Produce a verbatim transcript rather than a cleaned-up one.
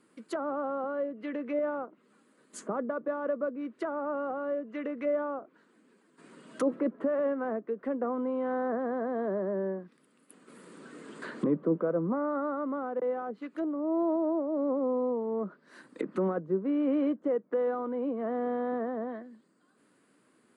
उजड़ गया साडा प्यार बगीचा उजड़ गया तू किथे महक खंडौनी है नी तू कर्मा मारे आशिक नू नी तू अज भी चेते आउनी है।